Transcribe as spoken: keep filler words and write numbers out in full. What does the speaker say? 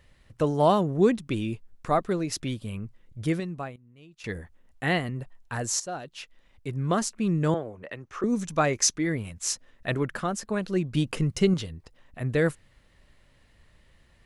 The law would be, properly speaking, given by nature, and, as such, it must be known and proved by experience, and would consequently be contingent, and therefore